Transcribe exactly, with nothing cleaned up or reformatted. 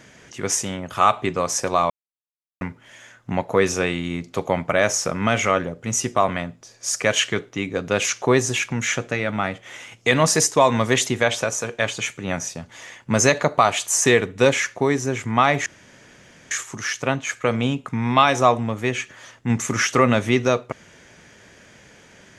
tipo assim, rápido, ou sei lá, uma coisa e estou com pressa, mas olha, principalmente, se queres que eu te diga das coisas que me chateia mais, eu não sei se tu alguma vez tiveste essa, esta experiência, mas é capaz de ser das coisas mais frustrantes para mim, que mais alguma vez me frustrou na vida.